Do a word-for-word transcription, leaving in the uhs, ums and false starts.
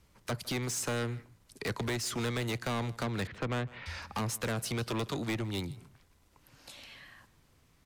tak tím se jakoby suneme někam, kam nechceme a ztrácíme tohleto uvědomění.